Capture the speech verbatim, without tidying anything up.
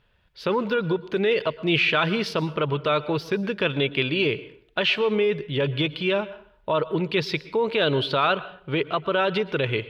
समुद्रगुप्त ने अपनी शाही संप्रभुता को सिद्ध करने के लिए अश्वमेध यज्ञ किया और उनके सिक्कों के अनुसार वे अपराजित रहे।